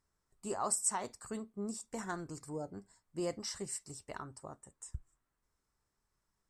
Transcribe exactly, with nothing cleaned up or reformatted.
die aus Zeitgründen nicht behandelt wurden, werden schriftlich beantwortet.